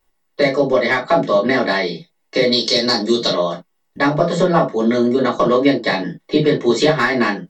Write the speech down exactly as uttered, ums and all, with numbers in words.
แต่ก็บ่ได้รับคำตอบแนวใดแค่นี้แค่นั้นอยู่ตลอดดังประชาชนลาวผู้หนึ่งอยู่นครหลวงเวียงจันทน์ที่เป็นผู้เสียหายนั้น